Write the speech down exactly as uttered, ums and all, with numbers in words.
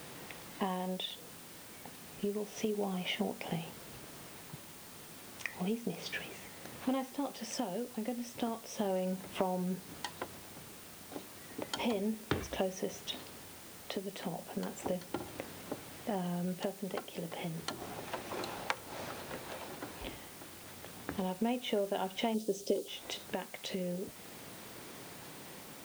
and you will see why shortly. All these mysteries. When I start to sew, I'm going to start sewing from the pin that's closest to the top, and that's the um, perpendicular pin. And I've made sure that I've changed the stitch to back to